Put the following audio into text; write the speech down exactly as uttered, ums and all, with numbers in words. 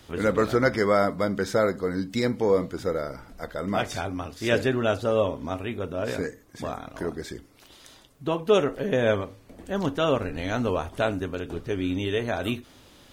Una persona que va, va a empezar con el tiempo, va a empezar a, a calmarse. A calmarse. Y sí. hacer un asado más rico todavía. Sí, sí bueno, creo que sí. Doctor, eh, hemos estado renegando bastante para que usted viniera. Es Arisco.